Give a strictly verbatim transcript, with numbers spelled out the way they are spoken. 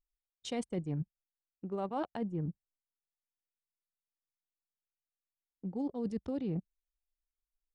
Часть один. Глава один. Гул аудитории.